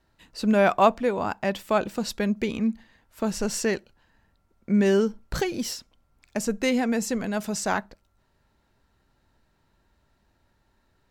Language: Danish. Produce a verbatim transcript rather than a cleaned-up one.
Som når jeg oplever, at folk får spændt ben for sig selv med pris. Altså det her med simpelthen at få sagt,